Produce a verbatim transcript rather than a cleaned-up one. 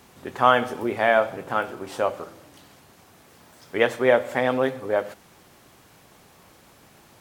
the times that we have and the times that we suffer. But yes, we have family, we have